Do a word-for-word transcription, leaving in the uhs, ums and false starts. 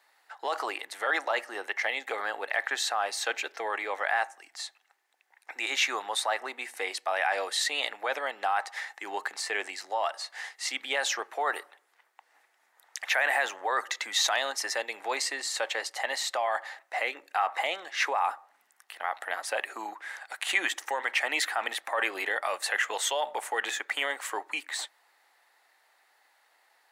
Luckily, it's very likely that the Chinese government would exercise such authority over athletes. The issue will most likely be faced by the I O C and whether or not they will consider these laws. C B S reported, China has worked to silence dissenting voices such as tennis star Peng, uh, Peng Shuai, cannot pronounce that, who accused former Chinese Communist Party leader of sexual assault before disappearing for weeks.